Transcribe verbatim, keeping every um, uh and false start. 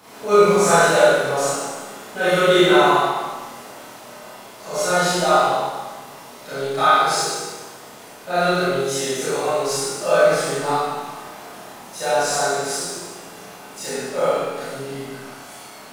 为母三西的有多少？那就令了哦，三西的等于大 X， 那就等于解这个方程式二 x 平方加三 x 减二等于零。